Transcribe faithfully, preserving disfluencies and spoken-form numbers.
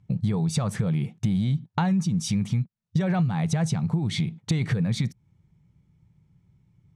有效策略：第一，安静倾听，要让买家讲故事，这可能是